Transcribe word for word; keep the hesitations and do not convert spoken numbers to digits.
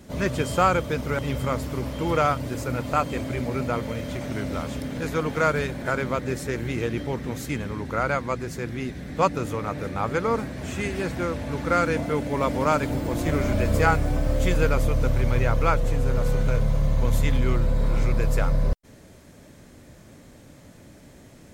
necesară pentru infrastructura de sănătate, în primul rând, al municipiului Blaj. Este o lucrare care va deservi heliportul în sine, nu lucrarea, va deservi toată zona Târnavelor și este o lucrare pe o colaborare cu Consiliul Județean, cincizeci la sută Primăria Blaj, cincizeci la sută Consiliul Județean.